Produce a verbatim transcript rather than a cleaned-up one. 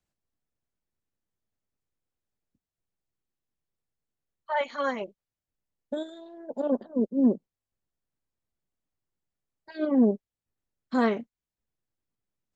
はいはい。うーん、うんうんうん。うん。はい。